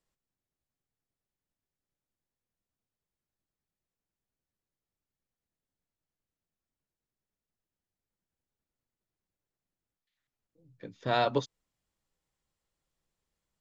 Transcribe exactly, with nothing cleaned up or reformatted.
فبص،